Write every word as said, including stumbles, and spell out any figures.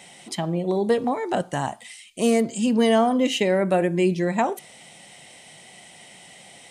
Tell me a little bit more about that. And he went on to share about a major health